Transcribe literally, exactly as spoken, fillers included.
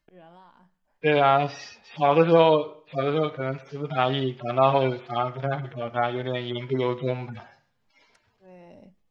人啦。对啊，小的时候小的时候可能词不达意，长大后反而不太会表达，有点言不由衷吧。对，